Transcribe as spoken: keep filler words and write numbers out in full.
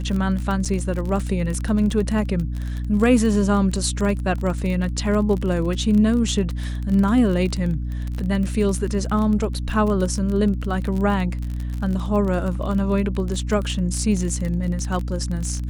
a man fancies that a ruffian is coming to attack him, and raises his arm to strike that ruffian a terrible blow which he knows should annihilate him, but then feels that his arm drops powerless and limp like a rag, and the horror of unavoidable destruction seizes him in his helplessness.